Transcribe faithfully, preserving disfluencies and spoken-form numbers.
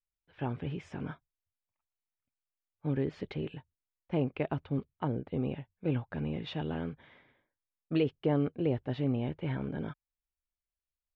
framför hissarna. Hon ryser till, tänker att hon aldrig mer vill åka ner i källaren. Blicken letar sig ner till händerna.